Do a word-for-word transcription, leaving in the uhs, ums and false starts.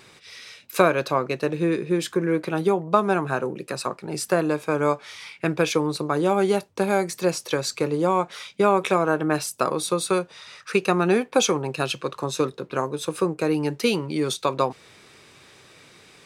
företaget? Eller hur, hur skulle du kunna jobba med de här olika sakerna istället för att en person som bara, jag har jättehög stresströskel, eller jag, jag klarar det mesta, och så, så skickar man ut personen kanske på ett konsultuppdrag och så funkar ingenting just av dem.